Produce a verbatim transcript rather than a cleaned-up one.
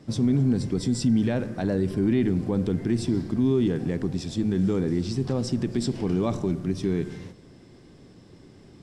Más o menos una situación similar a la de febrero en cuanto al precio del crudo y a la cotización del dólar. Y allí se estaba siete pesos por debajo del precio de,